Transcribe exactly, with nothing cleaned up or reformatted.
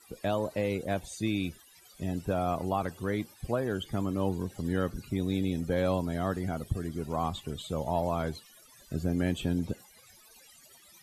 L A F C. And uh, a lot of great players coming over from Europe, and Chiellini and Bale, and they already had a pretty good roster. So all eyes, as I mentioned,